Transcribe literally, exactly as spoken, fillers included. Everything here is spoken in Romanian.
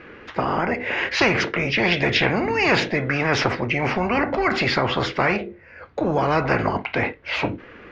stare să explice și de ce nu este bine să fugi în fundul porții sau să stai cu oala de noapte sub